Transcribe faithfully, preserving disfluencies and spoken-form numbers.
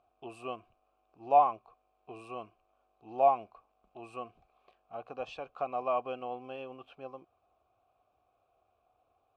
uzun. Long, uzun. Long, uzun. Arkadaşlar kanala abone olmayı unutmayalım.